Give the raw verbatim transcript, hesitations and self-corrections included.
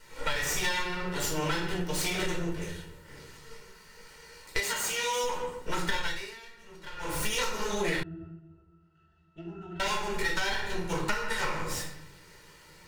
parecían en su momento imposibles de cumplir. Esa ha sido nuestra tarea, nuestra porfía como gobierno. Hemos logrado concretar importantes avances.